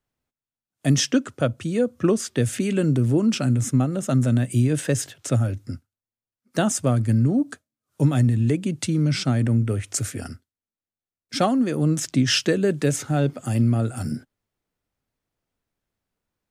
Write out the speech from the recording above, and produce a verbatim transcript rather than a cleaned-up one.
Ein Stück Papier plus der fehlende Wunsch eines Mannes an seiner Ehe festzuhalten. Das war genug, um eine legitime Scheidung durchzuführen. Schauen wir uns die Stelle deshalb einmal an.